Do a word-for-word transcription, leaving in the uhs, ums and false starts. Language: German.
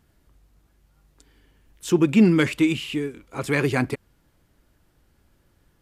Zu Beginn möchte ich, als wäre ich ein The